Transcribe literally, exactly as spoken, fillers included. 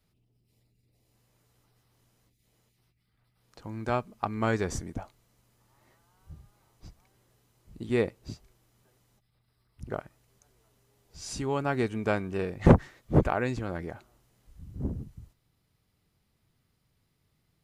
정답 안마의자였습니다. 이게 그러니까 시원하게 해준다는 이제 다른 시원하게야.